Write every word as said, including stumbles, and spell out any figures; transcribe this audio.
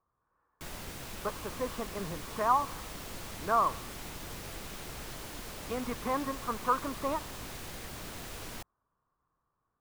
But sufficient in himself? No. Independent from circumstance?